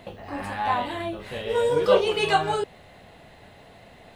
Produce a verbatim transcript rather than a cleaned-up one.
กูจัดการให้มึงกูยินดีกับมึง